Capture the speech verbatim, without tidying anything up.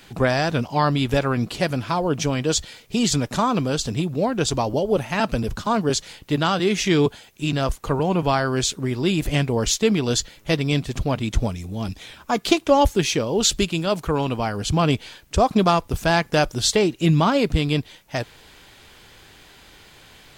grad and Army veteran Kevin Howard joined us. He's an economist, and he warned us about what would happen if Congress did not issue enough coronavirus relief and or stimulus heading into twenty twenty-one. I kicked off the show, speaking of coronavirus money, talking about the fact that the state, in my opinion, had